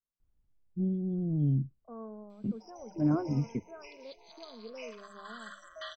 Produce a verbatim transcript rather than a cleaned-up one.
嗯，呃，首先我觉得我能理解。这样一类这样一类人，往往